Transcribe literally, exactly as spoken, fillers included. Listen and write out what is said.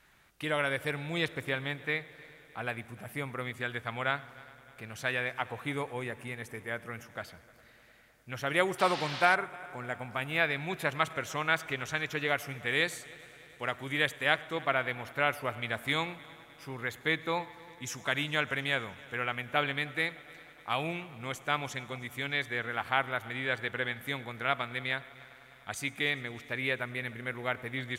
Quiero agradecer muy especialmente a la Diputación Provincial de Zamora que nos haya acogido hoy aquí en este teatro en su casa. Nos habría gustado contar con la compañía de muchas más personas que nos han hecho llegar su interés por acudir a este acto para demostrar su admiración, su respeto y su cariño al premiado, pero lamentablemente aún no estamos en condiciones de relajar las medidas de prevención contra la pandemia, así que me gustaría también en primer lugar pedir disculpas